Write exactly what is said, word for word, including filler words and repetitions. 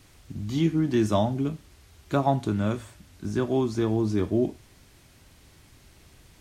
dix rue des Angles, quarante-neuf, zéro zéro zéro